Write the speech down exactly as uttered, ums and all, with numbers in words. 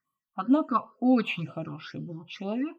Однако очень хороший был человек,